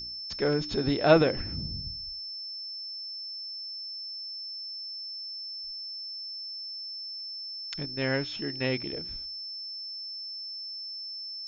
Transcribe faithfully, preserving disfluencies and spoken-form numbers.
This goes to the other. And there's your negative.